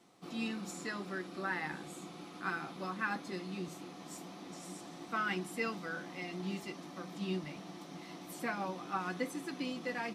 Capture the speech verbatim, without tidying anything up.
fused silver glass. Uh, well, how to use fine silver and use it for fuming. So uh, this is a bead that I